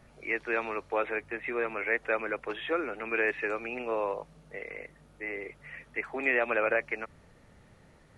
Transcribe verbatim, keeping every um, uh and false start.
y esto, digamos, lo puedo hacer extensivo, digamos, el resto, digamos, de la oposición. Los números de ese domingo eh, de, de junio, digamos, la verdad que no